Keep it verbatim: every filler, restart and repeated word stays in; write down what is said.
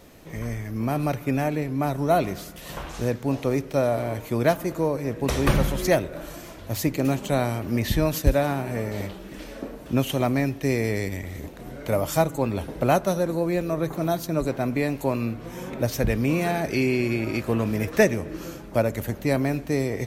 eh, más marginales, más rurales, desde el punto de vista geográfico y desde el punto de vista social. Así que nuestra misión será eh, no solamente trabajar con las platas del gobierno regional, sino que también con la seremía y, y con los ministerios, para que efectivamente